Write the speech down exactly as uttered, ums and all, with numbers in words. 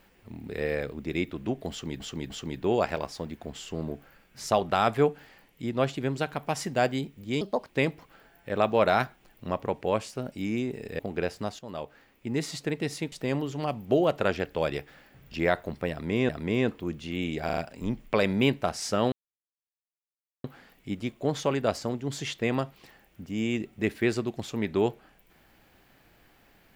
é, o direito do consumidor, a relação de consumo saudável, e nós tivemos a capacidade de, em pouco tempo, elaborar uma proposta e é, Congresso Nacional. E nesses trinta e cinco temos uma boa trajetória de acompanhamento, de a implementação e de consolidação de um sistema de defesa do consumidor